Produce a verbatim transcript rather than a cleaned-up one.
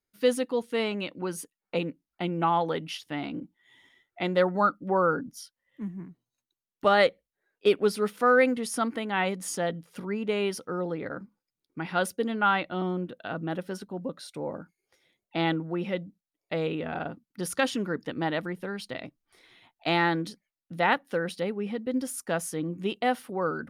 physical thing, it was a a knowledge thing, and there weren't words. Mhm. But it was referring to something I had said three days earlier. My husband and I owned a metaphysical bookstore, and we had a, uh, discussion group that met every Thursday. And that Thursday, we had been discussing the F word,